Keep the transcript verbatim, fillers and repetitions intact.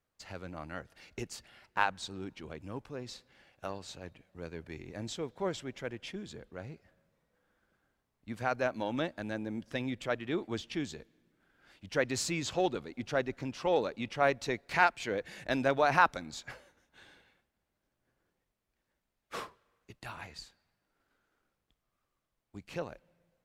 It's heaven on earth. It's absolute joy. No place else I'd rather be. And so, of course, we try to choose it, right? You've had that moment, and then the thing you tried to do was choose it. You tried to seize hold of it. You tried to control it. You tried to capture it. And then what happens? It dies. We kill it.